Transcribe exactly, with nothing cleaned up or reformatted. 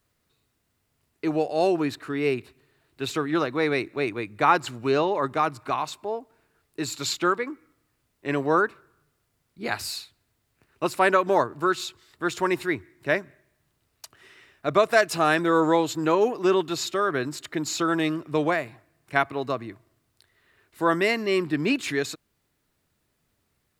It will always create disturbance. You're like, wait, wait, wait, wait. God's will or God's gospel is disturbing? In a word? Yes. Let's find out more. Verse, verse twenty-three, okay? About that time, there arose no little disturbance concerning the way, capital W. For a man named Demetrius,